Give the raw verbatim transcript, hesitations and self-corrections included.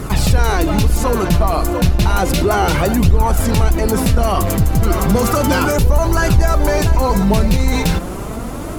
I shine, you a solar car. Eyes blind, how you gonna see my inner star? Most of them, they from like they're made of money.